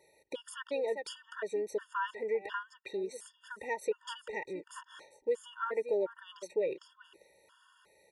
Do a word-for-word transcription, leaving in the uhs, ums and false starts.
the accepting of two presents of five hundred pounds apiece, and passing two patents, with the article of greatest weight.